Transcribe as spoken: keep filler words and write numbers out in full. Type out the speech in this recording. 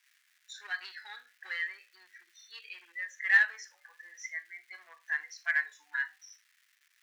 Su aguijón puede infligir heridas graves o potencialmente mortales para los humanos.